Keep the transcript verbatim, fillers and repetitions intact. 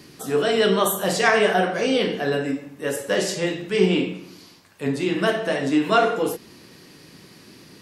يغير نص أشعياء أربعين الذي يستشهد به إنجيل متى إنجيل مرقس